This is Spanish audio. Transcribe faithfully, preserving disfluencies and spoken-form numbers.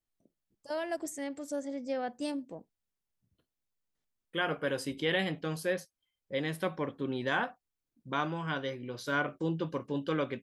Todo lo que usted me puso a hacer lleva tiempo. Claro, pero si quieres, entonces, en esta oportunidad, vamos a desglosar punto por punto lo que